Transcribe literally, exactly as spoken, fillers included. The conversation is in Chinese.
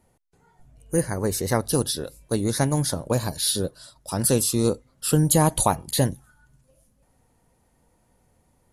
威海卫学校旧址位于山东省威海市环翠区孙家团镇。